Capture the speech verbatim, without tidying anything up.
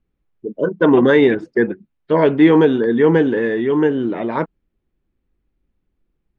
يبقى انت مميز كده، تقعد دي يوم ال... اليوم ال... يوم الالعاب